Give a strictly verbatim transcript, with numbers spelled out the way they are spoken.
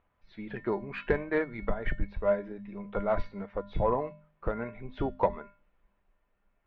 Widrige Umstände wie beispielsweise die unterlassene Verzollung können hinzukommen.